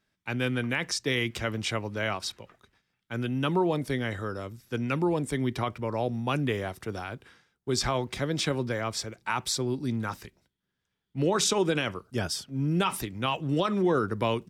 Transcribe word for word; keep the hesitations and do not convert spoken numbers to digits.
And then the next day, Kevin Cheveldayoff spoke. And the number one thing I heard of, the number one thing we talked about all Monday after that, was how Kevin Cheveldayoff said absolutely nothing. More so than ever. Yes. Nothing. Not one word about